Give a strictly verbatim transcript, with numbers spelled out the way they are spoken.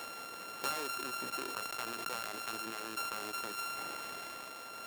Prior to Institute of Chemical and Engineering Sciences.